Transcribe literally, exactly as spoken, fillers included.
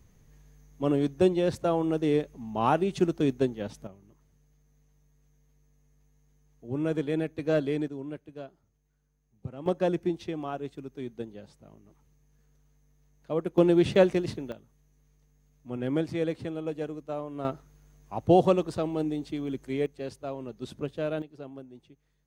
మనం యుద్ధం చేస్తూ ఉన్నది మారీచులతో యుద్ధం చేస్తూ ఉన్నాం. ఉన్నది లేనట్టుగా, లేనిది ఉన్నట్టుగా భ్రమ కల్పించే మారీచులతో యుద్ధం చేస్తూ ఉన్నాం. కాబట్టి కొన్ని విషయాలు తెలిసి ఉండాలి. మొన్న ఎమ్మెల్సీ ఎలక్షన్లలో జరుగుతూ ఉన్న అపోహలకు సంబంధించి, వీళ్ళు క్రియేట్ చేస్తూ ఉన్న దుష్ప్రచారానికి సంబంధించి